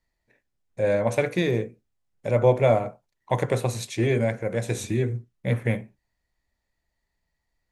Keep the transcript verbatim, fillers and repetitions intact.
É uma série que era boa pra qualquer pessoa assistir, né? Que era bem acessível. Enfim.